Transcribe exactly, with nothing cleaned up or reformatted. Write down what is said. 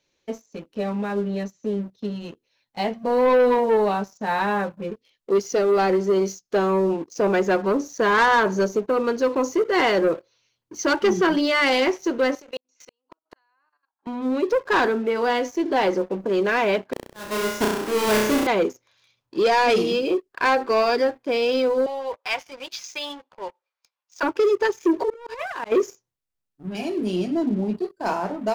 que é uma linha assim que é boa, sabe? Os celulares eles estão são mais avançados, assim, pelo menos eu considero. Só que essa linha S do S vinte e cinco tá muito caro. O meu é S dez, eu comprei na época do S dez. E aí, agora tem o S vinte e cinco. Só que ele tá cinco mil reais. Menina, muito caro. Dá